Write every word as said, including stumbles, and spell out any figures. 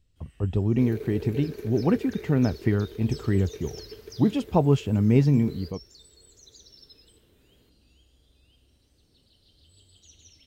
or diluting your creativity? Well, what if you could turn that fear into creative fuel? We've just published an amazing new ebook